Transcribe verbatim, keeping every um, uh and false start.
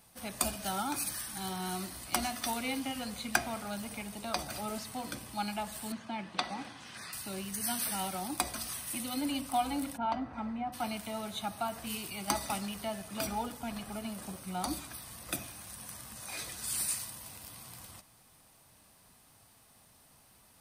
Pepper தான். ஏன்னா coriander அந்த சில்லி பவுடர் வந்து கிட்டத்தட்ட ஒரு spoon one and half spoons தான் எடுத்துருக்கோம். ஸோ இதுதான் காரம். இது வந்து நீங்கள் குழந்தைங்களுக்கு காரம் கம்மியாக பண்ணிவிட்டு ஒரு சப்பாத்தி எதாவது பண்ணிவிட்டு அதுக்குள்ளே ரோல் பண்ணி கூட நீங்கள் கொடுக்கலாம்.